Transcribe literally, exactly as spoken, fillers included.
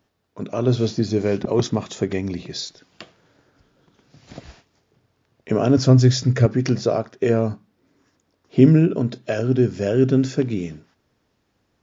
und alles, was diese Welt ausmacht, vergänglich ist. Im einundzwanzigsten Kapitel sagt er, Himmel und Erde werden vergehen,